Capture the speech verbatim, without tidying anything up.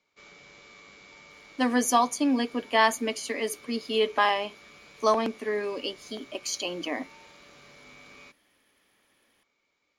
The resulting liquid-gas mixture is preheated by flowing through a heat exchanger.